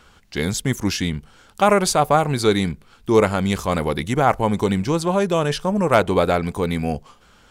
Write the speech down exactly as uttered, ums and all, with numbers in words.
جنس میفروشیم، قرار سفر میذاریم، دور همی خانوادگی برپا میکنیم، جزوه های دانشگاهمون رو رد و بدل میکنیم و